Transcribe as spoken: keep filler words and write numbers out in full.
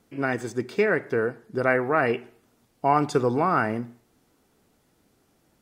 recognizes the character that I write onto the line